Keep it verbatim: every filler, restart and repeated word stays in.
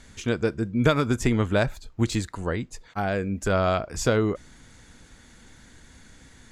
That the, none of the team have left, which is great. And uh, so